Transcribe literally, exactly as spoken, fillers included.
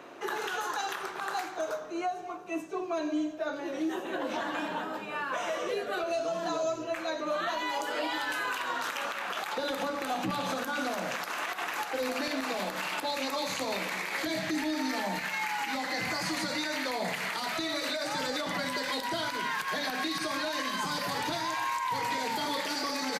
Tortillas porque es tu manita, me dice. Aleluya. Yo le doy la honra y la gloria a Dios. Denle fuerte el aplauso, hermano. Tremendo, poderoso testimonio. Lo que está sucediendo aquí en la iglesia de Dios Pentecostal, en la Dixon Lane. ¿Sabe por qué? Porque le estamos dando